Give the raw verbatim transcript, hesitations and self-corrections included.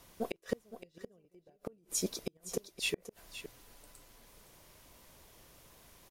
est très engagé dans les débats politiques et intellectuels.